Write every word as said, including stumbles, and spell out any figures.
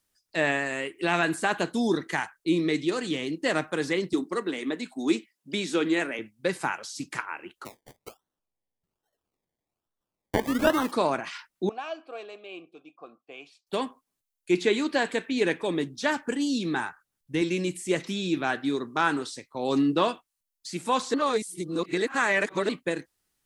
eh, l'avanzata turca in Medio Oriente rappresenti un problema di cui bisognerebbe farsi carico. Aggiungiamo ancora un altro elemento di contesto che ci aiuta a capire come già prima dell'iniziativa di Urbano secondo si fossero per